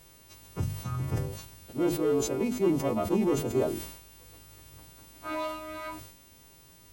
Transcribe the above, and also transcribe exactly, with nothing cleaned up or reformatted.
Nuestro servicio informativo especial.